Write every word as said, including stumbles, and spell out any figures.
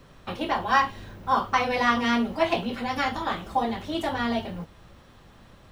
ที่แบบว่าออกไปเวลางานหนูก็เห็นมีพนักงานต้องหลายคนอ่ะพี่จะมาอะไรกับหนู